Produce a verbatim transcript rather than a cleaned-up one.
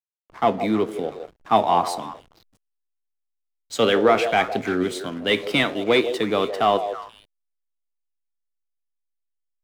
How beautiful. How awesome. So they rush back to Jerusalem. They can't wait to go tell